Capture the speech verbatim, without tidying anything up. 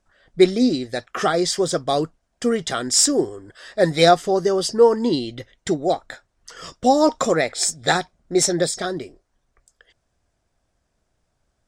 believed that Christ was about to return soon, and therefore there was no need to work. Paul corrects that misunderstanding.